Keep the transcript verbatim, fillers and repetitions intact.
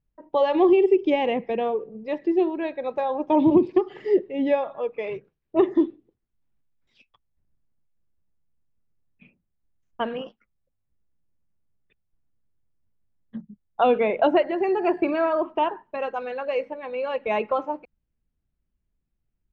Podemos ir si quieres, pero yo estoy seguro de que no te va a gustar mucho. Y yo, ok. A mí, ok. O sea, yo siento que sí me va a gustar, pero también lo que dice mi amigo de que hay cosas